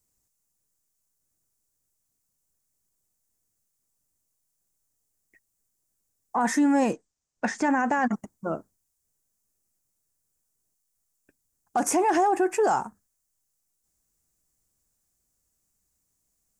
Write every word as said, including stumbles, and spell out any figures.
哦，是因为呃是加拿大的那个。哦，签证还要求这？